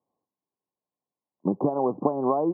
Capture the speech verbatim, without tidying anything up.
McKenna was playing right.